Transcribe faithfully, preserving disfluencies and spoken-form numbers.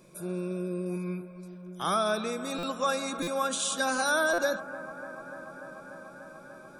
عالم الغيب والشهادة